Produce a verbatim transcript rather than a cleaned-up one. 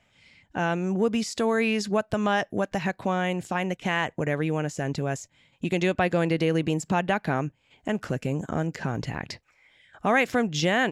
Um, Whoopee stories, what the mutt, what the heck wine, find the cat, whatever you want to send to us. You can do it by going to daily beans pod dot com and clicking on contact. All right, from Jen.